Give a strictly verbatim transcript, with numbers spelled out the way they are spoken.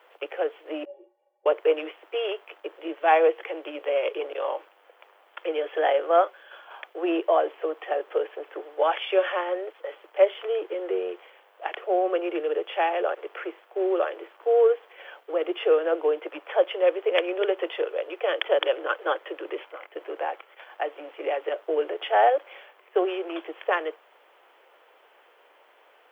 because the what when you speak, it, the virus can be there in your in your saliva. We also tell persons to wash your hands, especially in the at home when you're dealing with a child, or in the preschool, or in the schools, where the children are going to be touching everything. And you know little children, you can't tell them not, not to do this, not to do that, as easily as an older child. So you need to sanitize